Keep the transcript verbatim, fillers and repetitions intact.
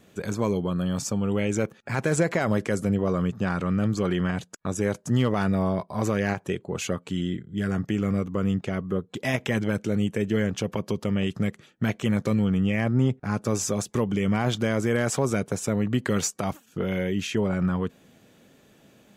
Ez valóban nagyon szomorú helyzet. Hát ezzel kell majd kezdeni valamit nyáron, nem Zoli? Mert azért nyilván a, az a játékos, aki jelen pillanatban inkább elkedvetlenít egy olyan csapatot, amelyiknek meg kéne tanulni nyerni, hát az, az problémás, de azért ezt hozzáteszem, hogy Bickerstaff is jó lenne, hogy